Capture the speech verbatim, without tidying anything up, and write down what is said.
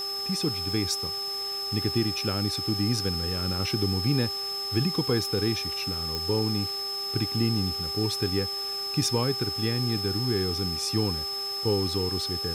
tisoč dvesto. Nekateri člani so tudi izven meja naše domovine, veliko pa je starejših članov, bolnih, priklenjenih na postelje, ki svoje trpljenje darujejo za misijone po vzoru svete